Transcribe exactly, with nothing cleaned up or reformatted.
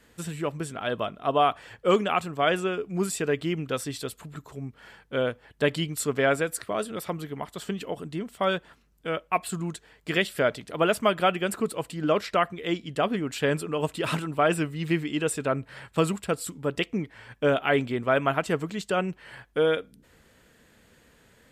Das ist natürlich auch ein bisschen albern, aber irgendeine Art und Weise muss es ja da geben, dass sich das Publikum äh, dagegen zur Wehr setzt quasi, und das haben sie gemacht. Das finde ich auch in dem Fall äh, absolut gerechtfertigt. Aber lass mal gerade ganz kurz auf die lautstarken A E W-Chants und auch auf die Art und Weise, wie W W E das ja dann versucht hat zu überdecken, äh, eingehen, weil man hat ja wirklich dann äh,